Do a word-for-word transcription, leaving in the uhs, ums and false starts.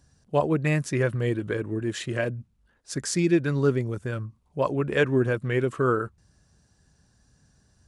What would Nancy have made of Edward if she had succeeded in living with him? What would Edward have made of her?